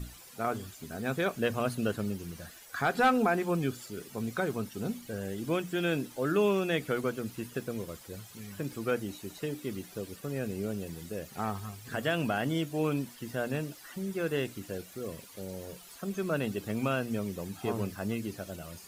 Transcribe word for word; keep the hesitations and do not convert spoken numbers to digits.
나와주셨습니다. 안녕하세요. 네, 반갑습니다. 전민기입니다. 가장 많이 본 뉴스 뭡니까, 이번 주는? 네, 이번 주는 언론의 결과 좀 비슷했던 것 같아요. 음. 큰 두 가지 이슈, 체육계 미투하고 손혜원 의원이었는데, 아하. 가장 많이 본 기사는 한겨레 기사였고요. 어, 삼 주 만에 이제 백만 명이 넘게 아. 본 단일 기사가 나왔습니다.